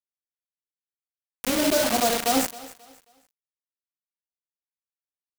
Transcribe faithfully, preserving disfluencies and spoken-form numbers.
हमारे पास